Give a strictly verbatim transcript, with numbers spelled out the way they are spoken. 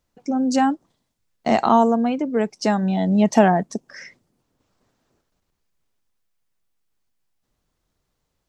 odaklanacağım. E, ağlamayı da bırakacağım yani. Yeter artık.